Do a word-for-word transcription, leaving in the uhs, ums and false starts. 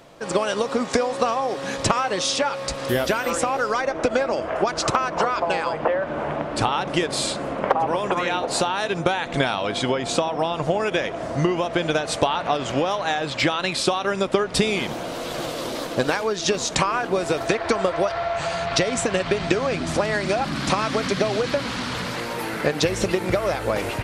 Going and look who fills the hole. Todd is shucked. Yep. Johnny Sauter right up the middle. Watch Todd drop now. Todd gets thrown to the outside and back now. It's the way you saw Ron Hornaday move up into that spot, as well as Johnny Sauter in the thirteen. And that was just, Todd was a victim of what Jason had been doing, flaring up. Todd went to go with him, and Jason didn't go that way.